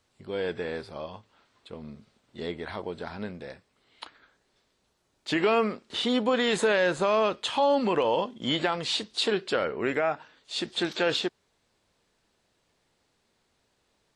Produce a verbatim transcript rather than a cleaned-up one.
이거에 대해서 좀 얘기를 하고자 하는데, 지금 히브리서에서 처음으로 이 장 십칠 절, 우리가 십칠 절,